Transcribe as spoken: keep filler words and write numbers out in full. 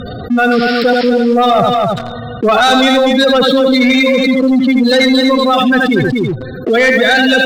اتقوا الله وآمنوا برسوله يؤتكم كفلين من رحمته ويجعل لكم